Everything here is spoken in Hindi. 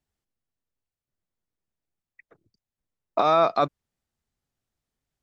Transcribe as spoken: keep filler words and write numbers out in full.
आ, अब